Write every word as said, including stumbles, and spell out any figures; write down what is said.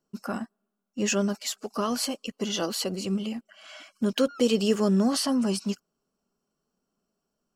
Ежонок испугался и прижался к земле, но тут перед его носом возник